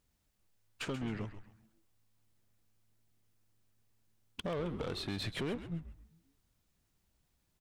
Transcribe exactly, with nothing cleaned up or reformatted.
Tu vas mieux, genre. Ah ouais, bah c'est curieux.